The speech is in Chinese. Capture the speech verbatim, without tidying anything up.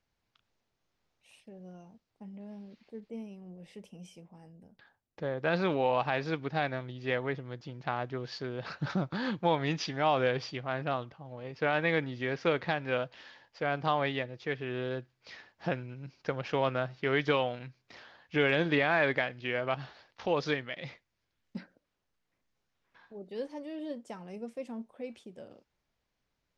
是的，反正这电影我是挺喜欢的。对，但是我还是不太能理解为什么警察就是莫名其妙的喜欢上了汤唯。虽然那个女角色看着，虽然汤唯演的确实很，怎么说呢，有一种惹人怜爱的感觉吧，破碎美。我觉得他就是讲了一个非常 creepy 的